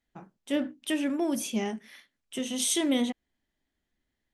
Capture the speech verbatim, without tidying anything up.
就就是目前就是市面上。